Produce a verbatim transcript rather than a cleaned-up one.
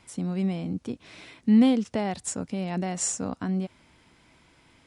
movimenti. Nel terzo, che adesso andiamo